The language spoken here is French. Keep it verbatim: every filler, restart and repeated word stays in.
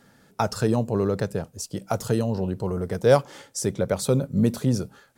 attrayant pour le locataire. Et ce qui est attrayant aujourd'hui pour le locataire, c'est que la personne maîtrise